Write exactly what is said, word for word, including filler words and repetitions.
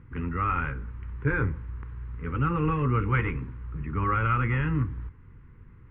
Can drive. Ten. If another load was waiting, could you go right out again?